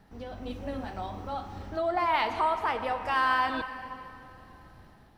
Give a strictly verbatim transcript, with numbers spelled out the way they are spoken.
เยอะนิดนึงอะเนาะก็รู้แหละชอบสายเดียวกัน